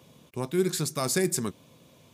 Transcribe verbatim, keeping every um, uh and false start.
tuhatyhdeksänsataaseitsemänkymmentä